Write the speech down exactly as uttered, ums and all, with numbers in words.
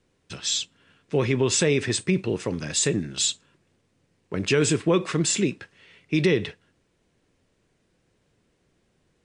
us, for he will save his people from their sins. When Joseph woke from sleep, he did